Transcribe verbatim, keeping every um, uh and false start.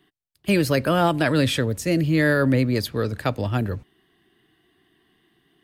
He was like, oh, I'm not really sure what's in here. Maybe it's worth a couple of hundred.